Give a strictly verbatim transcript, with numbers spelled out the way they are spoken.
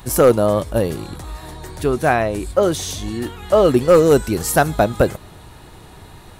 色呢，哎、欸，就在二十二零二二点三版本